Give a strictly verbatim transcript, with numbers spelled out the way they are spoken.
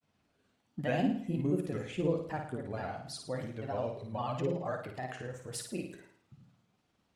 Then he moved to the Hewlett-Packard Labs, where he developed module architecture for Squeak.